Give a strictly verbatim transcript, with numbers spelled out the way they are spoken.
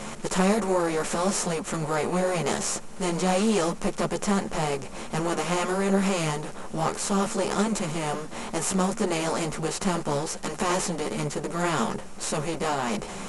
The tired warrior fell asleep from great weariness. Then Jael picked up a tent peg, and with a hammer in her hand, walked softly unto him, and smote the nail into his temples, and fastened it into the ground. So he died.